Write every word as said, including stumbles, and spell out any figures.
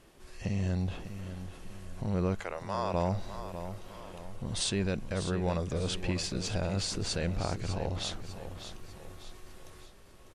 And when we look at our model, we'll see that every one of those pieces has the same pocket holes.